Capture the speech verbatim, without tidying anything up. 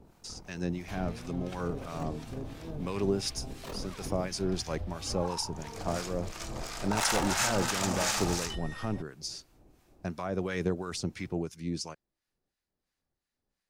and then you have the more um, modalist synthesizers like Marcellus and Kyra, and that's what you had going back to the late one hundreds. And by the way, there were some people with views like